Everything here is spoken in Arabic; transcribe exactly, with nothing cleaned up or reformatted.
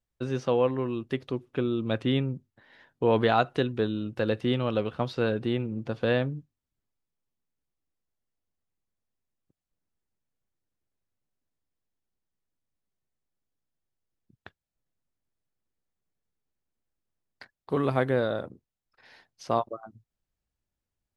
عايز يصور له التيك توك المتين وهو بيعتل بالتلاتين ولا بالخمسة وتلاتين، انت فاهم. كل حاجة صعبة.